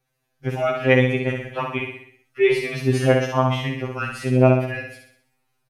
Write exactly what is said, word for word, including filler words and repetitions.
Before creating a topic, please use the search function to find similar threads.